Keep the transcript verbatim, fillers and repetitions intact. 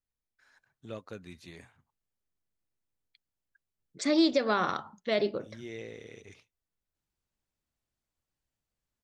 Lock कर दीजिए। सही जवाब, वेरी गुड। ये